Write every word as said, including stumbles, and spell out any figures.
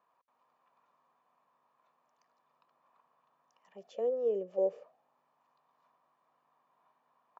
рычание львов.